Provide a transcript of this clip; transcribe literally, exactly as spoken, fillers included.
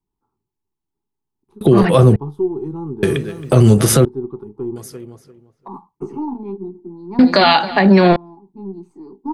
構、はい。あの、場所を選んで、あの、出されてる方いっぱいいます。あ、そうなんですね。なんか、あの、何です。本